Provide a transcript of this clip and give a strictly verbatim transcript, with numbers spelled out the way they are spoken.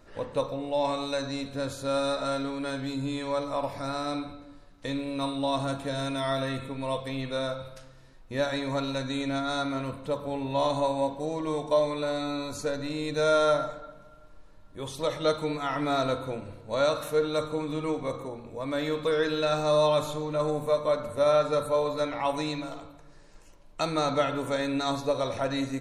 واتقوا الله الذي تساءلون به والأرحام إن الله كان عليكم رقيبا يا أيها الذين آمنوا اتقوا الله وقولوا قولا سديدا يصلح لكم أعمالكم ويغفر لكم ذنوبكم ومن يطع الله ورسوله فقد فاز فوزا عظيما أما بعد فإن أصدق الحديث